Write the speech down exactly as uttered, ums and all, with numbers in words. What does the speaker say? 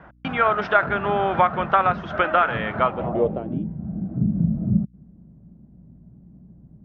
Eu nu știu dacă nu va conta la suspendare galbenul lui Otani.